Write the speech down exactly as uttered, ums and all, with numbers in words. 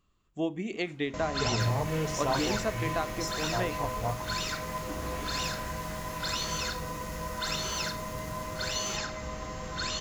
वो भी एक डेटा ही है, और यही सब डेटा आपके फ़ोन में एक